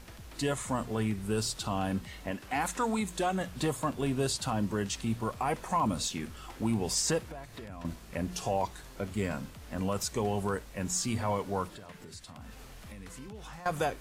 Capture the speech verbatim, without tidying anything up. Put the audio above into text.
differently this time. And after we've done it differently this time, Bridgekeeper, I promise you, we will sit back down and talk again. And let's go over it and see how it worked out this time. And if you will have that